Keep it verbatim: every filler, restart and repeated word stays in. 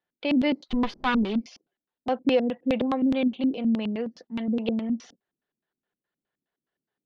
Tidbits or studies appear predominantly in males and begins